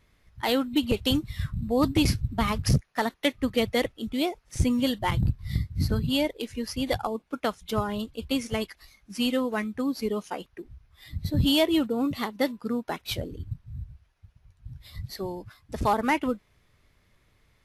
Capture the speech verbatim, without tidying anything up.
I would be getting both these bags collected together into a single bag. So here if you see the output of join, it is like zero one two zero five two. So here you don't have the group actually. So the format would